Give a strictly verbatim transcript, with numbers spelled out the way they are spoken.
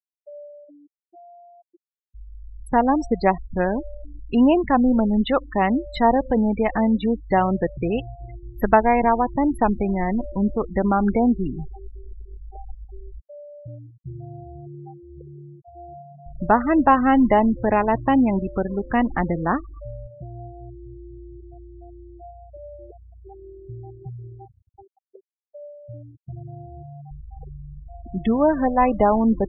Salam sejahtera. Ingin kami menunjukkan cara penyediaan jus daun betik sebagai rawatan sampingan untuk demam denggi. Bahan-bahan dan peralatan yang diperlukan adalah dua helai daun betik